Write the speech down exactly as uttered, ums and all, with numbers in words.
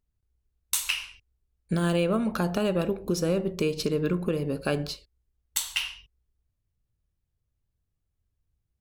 Nareeba omu katare barikuguzayo ebiteekire birikureebeka gye.